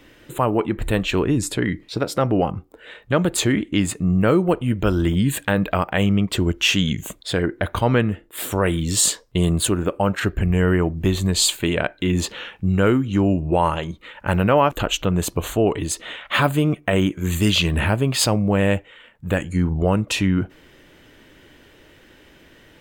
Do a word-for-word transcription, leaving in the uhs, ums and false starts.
Find what your potential is too. So that's number one. Number two is know what you believe and are aiming to achieve. So a common phrase in sort of the entrepreneurial business sphere is know your why. And I know I've touched on this before, is having a vision, having somewhere that you want to